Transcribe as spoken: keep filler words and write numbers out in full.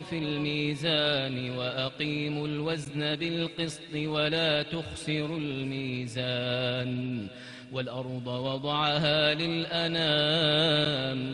في الميزان وأقيموا الوزن بالقسط ولا تخسروا الميزان والأرض وضعها للأنام